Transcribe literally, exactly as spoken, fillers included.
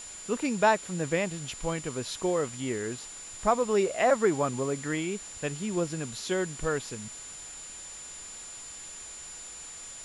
Looking back from the vantage point of a score of years, probably everyone will agree that he was an absurd person.